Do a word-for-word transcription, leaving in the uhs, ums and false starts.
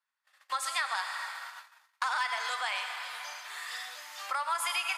Maksudnya apa? Oh, ada lupa ya? Promosi dikit.